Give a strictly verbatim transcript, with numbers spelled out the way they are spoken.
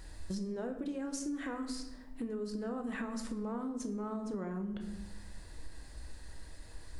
There was nobody else in the house, and there was no other house for miles and miles around.